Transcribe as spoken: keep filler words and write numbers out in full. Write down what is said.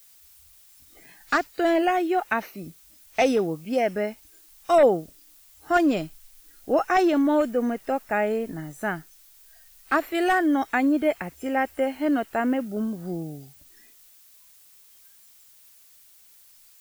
Atɔe la yɔ afi eye wòbiae be, o, xɔ̃nye, wo ayemɔwo dometɔ kae nàzã? Afi la nɔ anyi ɖe ati la te henɔ tame bum ʋuu.